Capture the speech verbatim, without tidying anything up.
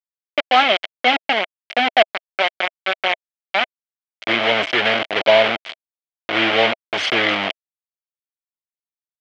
We want to see an end to the violence. We want to see